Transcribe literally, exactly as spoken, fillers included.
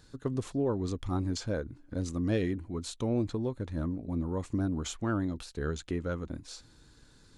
The of the floor was upon his head, as the maid, who had stolen to look at him when the rough men were swearing upstairs, gave evidence.